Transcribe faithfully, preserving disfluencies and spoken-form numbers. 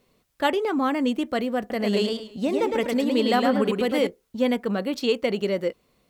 கடினமான நிதி பரிவர்த்தனையை எந்த பிரச்சனையும் இல்லாமல் முடிப்பது எனக்கு மகிழ்ச்சியை தருகிறது.